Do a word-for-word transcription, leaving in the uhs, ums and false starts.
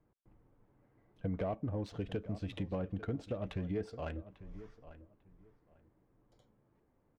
Im Gartenhaus richteten sich die beiden Künstlerateliers ein.